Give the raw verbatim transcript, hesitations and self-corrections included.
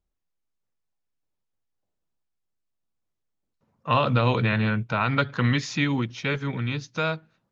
اه، ده هو يعني انت عندك ميسي وتشافي وانيستا